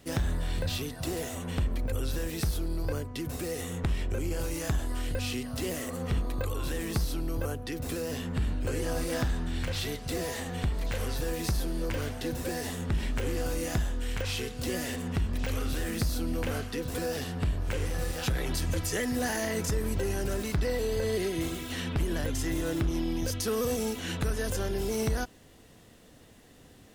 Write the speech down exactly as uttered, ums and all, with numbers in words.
Yeah, she dead because very soon my debate. Oh yeah, yeah, she dead because very soon my debate. Oh yeah, yeah, she dead because very soon my debate. Oh yeah, yeah, she dead because very soon my debate. Trying to pretend like every day on holiday. Be like say your name is Tony, cause you're turning me up.